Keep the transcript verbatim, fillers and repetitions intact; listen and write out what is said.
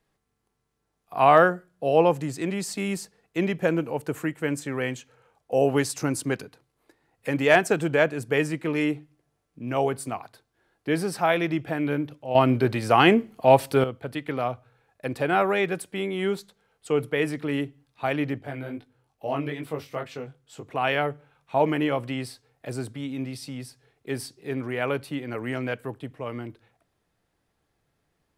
are all of these indices, independent of the frequency range, always transmitted? And the answer to that is basically no, it's not. This is highly dependent on the design of the particular antenna array that's being used. So it's basically highly dependent on the infrastructure supplier, how many of these S S B indices is in reality in a real network deployment